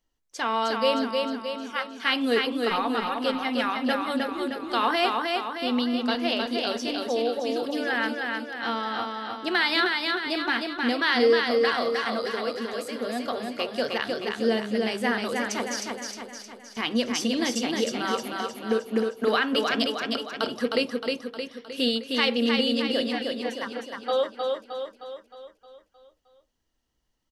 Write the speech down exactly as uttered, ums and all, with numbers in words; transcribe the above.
Trò game game game hai người cũng có mà board game theo nhóm đông hơn đông hơn cũng có hết có hết thì mình có thể thì ở trên phố, ví dụ như là uh, nhưng mà nhá nhưng mà nếu mà cậu đã ở Hà Nội rồi thì tôi sẽ hướng dẫn cậu một cái kiểu dạng lần lần này ra Hà Nội sẽ trải trải nghiệm chính là trải nghiệm đồ đồ đồ ăn đi, trải nghiệm trải nghiệm ẩm thực đi thực đi thực đi thì thay vì mình đi những kiểu như kiểu như